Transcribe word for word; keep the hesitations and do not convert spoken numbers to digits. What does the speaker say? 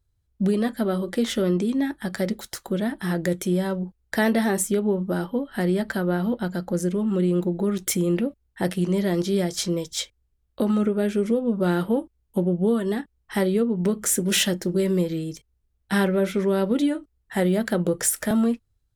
bwine akabaho k'eshonda akarikutukura ahagati yaabwo kandi ahansi y'obwo bubaho hariyo akabaho akakozirwe omu muringo gw'orutindo akaine erangi ya kinekye. Omu rubaju rw'obubaho obu bwona hariyo obubokisi bushatu bwemereire. Aha rubaju rwa buryo hariyo akabokisi kamwe